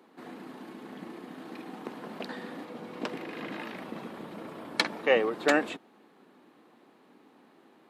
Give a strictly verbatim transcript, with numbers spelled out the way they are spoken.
Okay, we're turning.